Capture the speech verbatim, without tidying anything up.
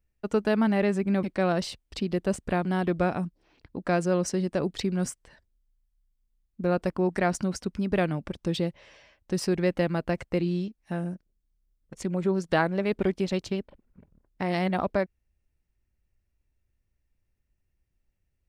Toto téma nerezignoval, až přijde ta správná doba a ukázalo se, že ta upřímnost byla takovou krásnou vstupní branou, protože to jsou dvě témata, které uh, si můžou zdánlivě protiřečit a je naopak